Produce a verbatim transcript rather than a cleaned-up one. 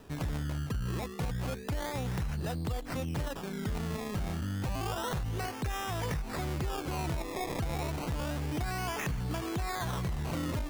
Look what you did, look what you did to me. Oh my God, I'm doing it. No, no, no,